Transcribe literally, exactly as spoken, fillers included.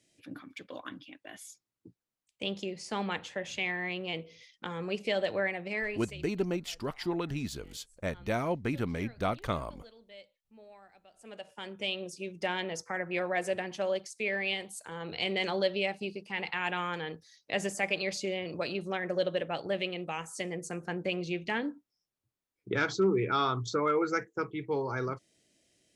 and comfortable on campus. Thank you so much for sharing. And um, we feel that we're in a very with safe Betamate structural adhesives at um, dow betamate dot com. A little bit more about some of the fun things you've done as part of your residential experience. Um, and then Olivia, if you could kind of add on, on as a second year student, what you've learned a little bit about living in Boston and some fun things you've done. Yeah, absolutely. Um, so I always like to tell people I left